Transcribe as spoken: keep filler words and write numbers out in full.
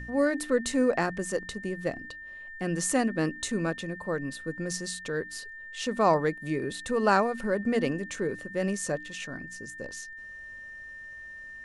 Words were too apposite to the event, and the sentiment too much in accordance with Missus Sturt's chivalric views to allow of her admitting the truth of any such assurance as this.